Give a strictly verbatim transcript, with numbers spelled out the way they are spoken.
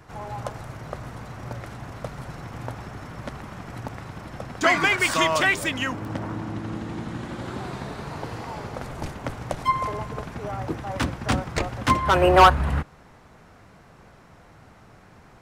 Don't make me keep chasing you! On the north.